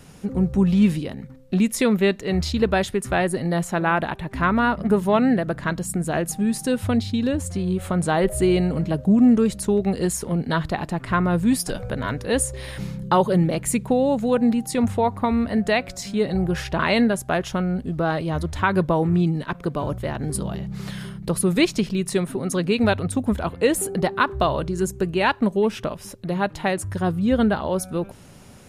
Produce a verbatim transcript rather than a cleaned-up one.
und Bolivien. Lithium wird in Chile beispielsweise in der Salar de Atacama gewonnen, der bekanntesten Salzwüste von Chiles, die von Salzseen und Lagunen durchzogen ist und nach der Atacama-Wüste benannt ist. Auch in Mexiko wurden Lithiumvorkommen entdeckt, hier in Gestein, das bald schon über ja, so Tagebauminen abgebaut werden soll. Doch so wichtig Lithium für unsere Gegenwart und Zukunft auch ist, der Abbau dieses begehrten Rohstoffs, der hat teils gravierende Auswirkungen